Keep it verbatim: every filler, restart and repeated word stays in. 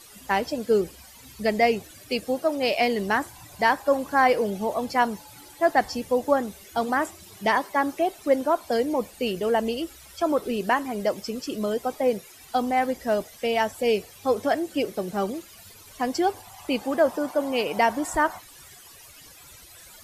tái tranh cử. Gần đây, tỷ phú công nghệ Elon Musk đã công khai ủng hộ ông Trump. Theo tạp chí Phố Quân, ông Musk đã cam kết quyên góp tới một tỷ đô la Mỹ cho một ủy ban hành động chính trị mới có tên America pê a xê, hậu thuẫn cựu Tổng thống. Tháng trước, tỷ phú đầu tư công nghệ David Sacks